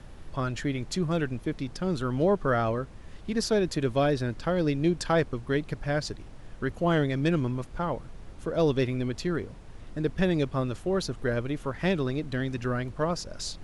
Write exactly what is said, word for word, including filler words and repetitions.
Upon treating two hundred fifty tons or more per hour, he decided to devise an entirely new type of great capacity, requiring a minimum of power for elevating the material, and depending upon the force of gravity for handling it during the drying process.